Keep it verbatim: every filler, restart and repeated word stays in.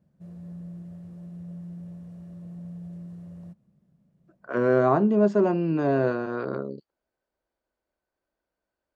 آآ عندي مثلًا